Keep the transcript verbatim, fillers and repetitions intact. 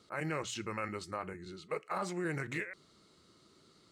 I know Superman does not exist, but as we're in a game...